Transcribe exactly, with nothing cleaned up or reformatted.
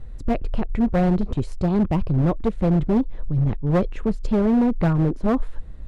Expect Captain Brandon to stand back and not defend me when that wretch was tearing my garments off?